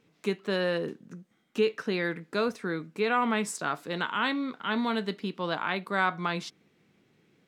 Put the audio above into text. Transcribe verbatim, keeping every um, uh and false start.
get the get cleared, go through, get all my stuff. And I'm I'm one of the people that I grab my sh-